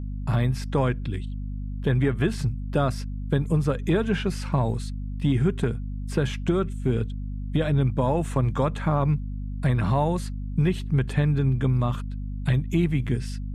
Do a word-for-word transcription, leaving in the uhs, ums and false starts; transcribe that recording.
eins deutlich: Denn wir wissen, dass, wenn unser irdisches Haus, die Hütte, zerstört wird, wir einen Bau von Gott haben, ein Haus nicht mit Händen gemacht, ein ewiges,